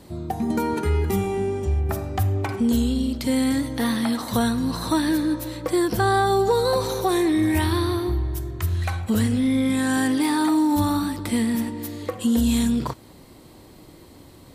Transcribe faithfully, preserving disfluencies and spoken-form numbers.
你的爱缓缓地把我环绕，温热了我的眼眶。